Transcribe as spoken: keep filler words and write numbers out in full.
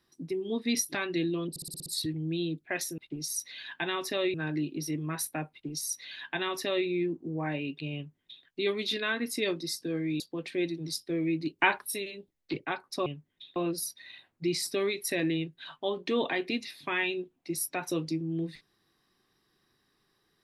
the movie standalone to me personally, and I'll tell you, is a masterpiece. And I'll tell you why again. The originality of the story is portrayed in the story, the acting, the actor, was the storytelling. Although I did find the start of the movie